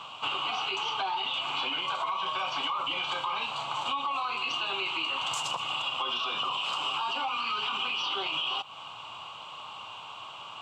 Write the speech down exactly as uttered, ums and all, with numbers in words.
You speak Spanish? Señorita, ¿conoce usted al señor? ¿Viene usted con él? Nunca lo he visto en mi vida. What'd you say, though? I told him we were complete strangers.